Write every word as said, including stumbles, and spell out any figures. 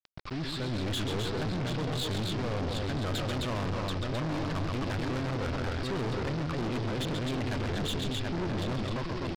Please send these words as instructions and not spend on one company after another, till they include most of the inhabitants who remain locally.